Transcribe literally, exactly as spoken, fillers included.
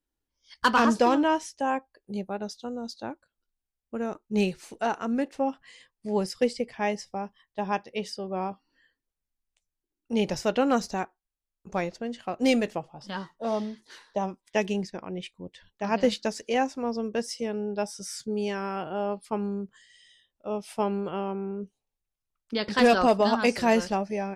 Aber am Donnerstag, nee, war das Donnerstag? Oder, nee, äh, am Mittwoch, wo es richtig heiß war, da hatte ich sogar, nee, das war Donnerstag. Boah, jetzt bin ich raus. Nee, Mittwoch war es. Ja. Ähm, da da ging es mir auch nicht gut. Da okay. hatte ich das erste Mal so ein bisschen, dass es mir äh, vom, äh, vom ähm, ja, Kreislauf, Körper, ne, äh, Kreislauf, ja,